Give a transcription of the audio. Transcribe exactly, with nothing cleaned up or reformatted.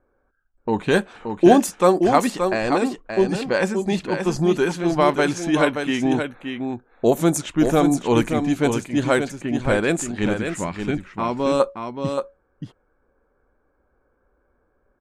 Okay, okay. Und dann habe ich, hab ich einen, und ich weiß jetzt nicht, ob das nur deswegen war, weil sie halt gegen, halt gegen Offense gespielt haben, oder gegen Defenses, die halt gegen Tight Ends relativ schwach sind, aber, aber,